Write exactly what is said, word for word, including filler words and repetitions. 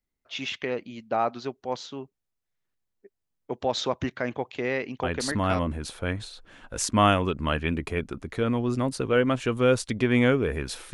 estatística e dados eu posso eu posso aplicar em qualquer em qualquer mercado. Smile on his face, a smile that might indicate that the colonel was not so very much averse to giving over his